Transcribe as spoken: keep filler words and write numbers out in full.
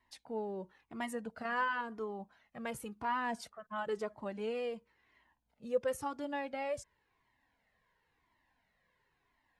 Tipo, é mais educado, é mais simpático na hora de acolher. E o pessoal do Nordeste